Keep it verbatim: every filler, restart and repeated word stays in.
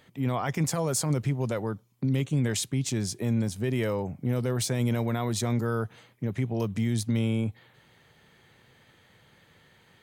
You know, I can tell that some of the people that were making their speeches in this video, you know, they were saying, you know, when I was younger, you know, people abused me.